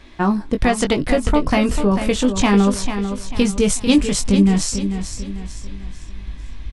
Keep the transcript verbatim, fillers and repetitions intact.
The President could proclaim through official channels his disinterestedness.